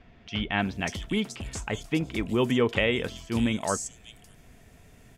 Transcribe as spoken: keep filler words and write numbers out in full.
G Ms next week. I think it will be okay, assuming our